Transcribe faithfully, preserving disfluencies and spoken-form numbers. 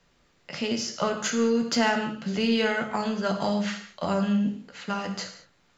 He's a true team player on the off and flat.